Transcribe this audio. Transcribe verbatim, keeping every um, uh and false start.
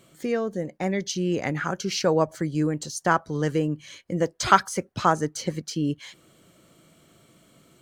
field and energy and how to show up for you and to stop living in the toxic positivity